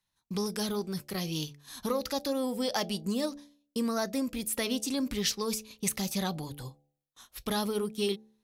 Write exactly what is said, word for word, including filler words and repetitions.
благородных кровей, род который, увы, обеднел, и молодым представителям пришлось искать работу. В правой руке